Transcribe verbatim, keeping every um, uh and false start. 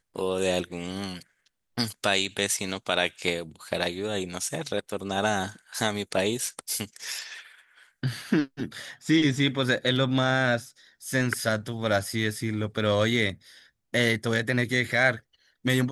o de algún país vecino para que buscara ayuda y no sé, retornar a, a mi país. Sí, sí, pues es lo más sensato, por así decirlo. Pero oye, eh, te voy a tener que dejar. Me dio un